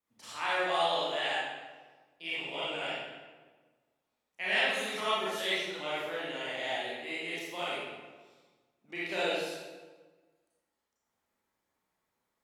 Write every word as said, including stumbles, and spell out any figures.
entire all of that in one night. And that was the conversation that my friend and I had. It, it, it's funny because